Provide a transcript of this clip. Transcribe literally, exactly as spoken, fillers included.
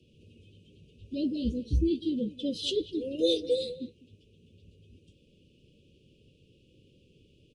No guys, I just need you to just shut the fuck up.